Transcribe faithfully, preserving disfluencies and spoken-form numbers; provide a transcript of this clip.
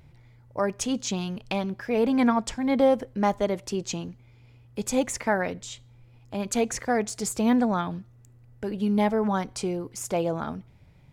or teaching and creating an alternative method of teaching, it takes courage, and it takes courage to stand alone, but you never want to stay alone.